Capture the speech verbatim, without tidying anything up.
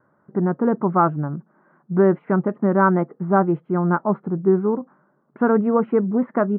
na tyle poważnym, by w świąteczny ranek zawieźć ją na ostry dyżur, przerodziło się błyskawicznie